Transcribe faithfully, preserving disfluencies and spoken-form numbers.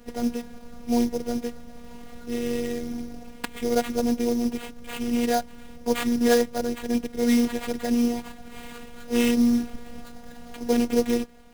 importante, muy importante. Eh, geográficamente igualmente genera posibilidades para diferentes provincias, cercanías. Eh, bueno, creo que